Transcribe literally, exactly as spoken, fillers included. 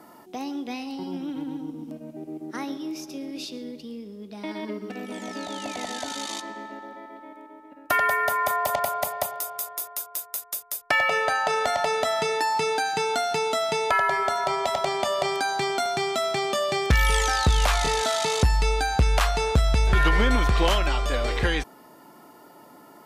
Bang, bang, I used to shoot you down. The wind was blowing out there like crazy.